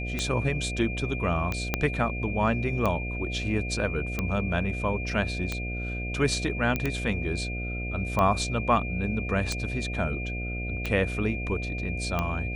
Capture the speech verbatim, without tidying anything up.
she saw him stoop to the grass, pick up the winding lock which he had severed from her manifold tresses, twist it round his fingers, unfasten a button in the breast of his coat, and carefully put it inside.